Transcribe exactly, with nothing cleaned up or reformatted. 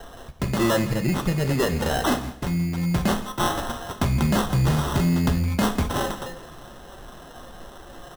L'entrevista de divendres.